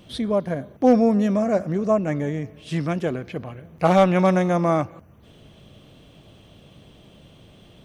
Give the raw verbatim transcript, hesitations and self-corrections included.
စီးပွားထက်ပုံပုံမြင်မာတဲ့အမျိုးသားနိုင်ငံရေးရည်မှန်းချက်လည်းဖြစ်ပါတယ်ဒါဟာမြန်မာနိုင်ငံမှာ